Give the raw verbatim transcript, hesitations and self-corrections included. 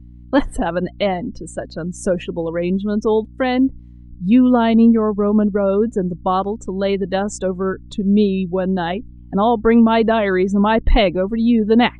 Let's have an end to such unsociable arrangements, old friend. You lining your Roman roads and the bottle to lay the dust over to me one night, and I'll bring my diaries and my peg over to you the next.